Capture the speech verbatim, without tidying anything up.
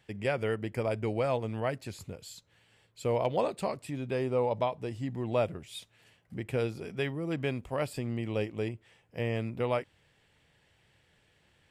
together because I dwell in righteousness. So I want to talk to you today, though, about the Hebrew letters, because they've really been pressing me lately, and they're like,